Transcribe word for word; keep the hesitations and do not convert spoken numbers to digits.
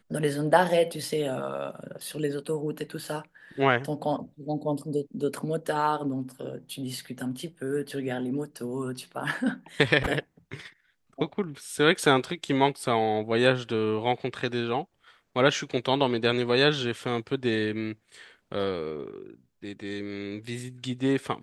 dans les zones d'arrêt, tu sais, euh, sur les autoroutes et tout ça. Ouais. Tu rencontres d'aut- d'autres motards, donc euh, tu discutes un petit peu, tu regardes les motos, tu parles. Bref. Trop cool. C'est vrai que c'est un truc qui manque, ça, en voyage, de rencontrer des gens. Voilà, je suis content. Dans mes derniers voyages, j'ai fait un peu des, euh, des, des visites guidées, enfin,